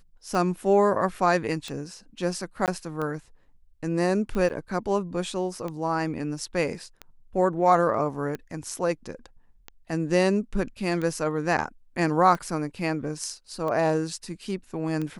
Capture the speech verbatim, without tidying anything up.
some four or five inches, just a crust of earth, and then put a couple of bushels of lime in the space, poured water over it, and slaked it, and then put canvas over that, and rocks on the canvas so as to keep the wind